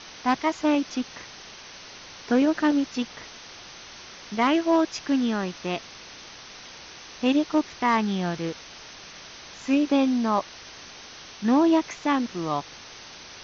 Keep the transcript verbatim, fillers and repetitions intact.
高西地区、豊上地区、大宝地区において、ヘリコプターによる水田の農薬散布を